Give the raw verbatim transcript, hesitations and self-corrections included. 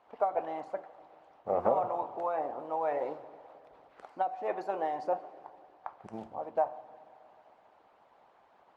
takaneensa. No, no, koe, no ei. Napsee besoneensa. Mitä?